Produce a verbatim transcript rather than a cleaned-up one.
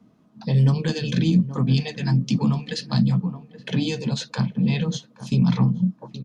El nombre del río proviene del antiguo nombre español, Río de los Carneros Cimarrón.